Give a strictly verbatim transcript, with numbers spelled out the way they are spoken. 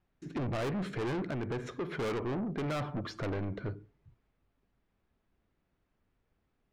ist in beiden Fällen eine bessere Förderung der Nachwuchstalente.